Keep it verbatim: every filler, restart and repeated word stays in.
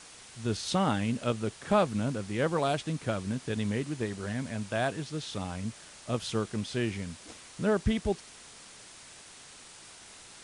the sign of the covenant, of the everlasting covenant that he made with Abraham, and that is the sign of circumcision. And there are people